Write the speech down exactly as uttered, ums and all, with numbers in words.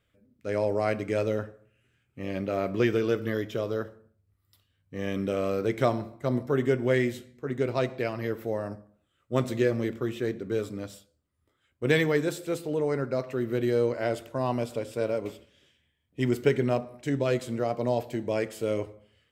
They all ride together, and uh, I believe they live near each other. And uh, they come come a pretty good ways, pretty good hike down here for them. Once again, we appreciate the business. But anyway, this is just a little introductory video. As promised, I said I was he was picking up two bikes and dropping off two bikes, so